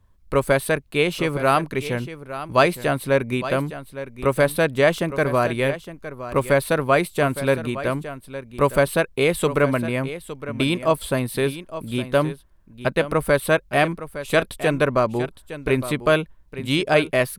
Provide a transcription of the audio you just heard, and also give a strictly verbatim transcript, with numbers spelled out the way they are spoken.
Professor K. Shiv Ram Krishna, vice chancellor GITAM, professor Jai Shankar warrior, professor vice chancellor GITAM, professor A. Subramaniam, dean of sciences, GITAM ਅਤੇ professor M. ਸ਼ਰਤ ਚੰਦਰ ਬਾਬੂ, principal, ਜੀ I S